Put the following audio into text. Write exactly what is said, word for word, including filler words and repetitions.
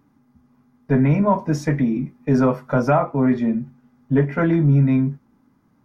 The name of the city is of Kazakh origin, literally meaning